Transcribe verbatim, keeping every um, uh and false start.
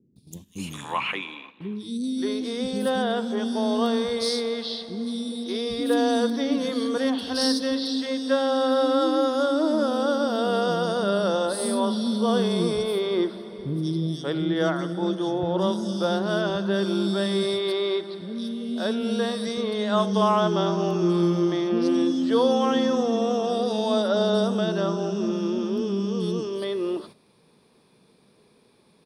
رحيم لإيلاف قريش إيلافهم رحلة الشتاء والصيف فليعبدوا رب هذا البيت الذي أطعمهم من جوع وآمنهم